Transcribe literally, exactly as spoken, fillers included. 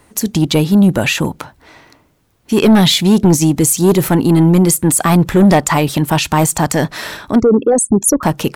zu D J hinüberschob. Wie immer schwiegen sie, bis jede von ihnen mindestens ein Plunderteilchen verspeist hatte und den ersten Zuckerkick